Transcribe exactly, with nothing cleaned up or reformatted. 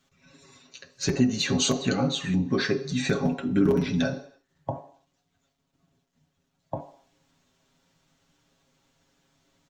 Cette édition sortira sous une pochette différente de l'original.